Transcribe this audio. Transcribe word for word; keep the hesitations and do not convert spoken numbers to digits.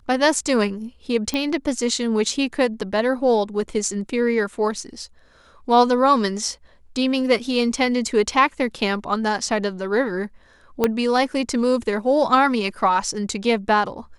By thus doing, he obtained a position which he could the better hold with his inferior forces, while the Romans, deeming that he intended to attack their camp on that side of the river, would be likely to move their whole army across and to give battle,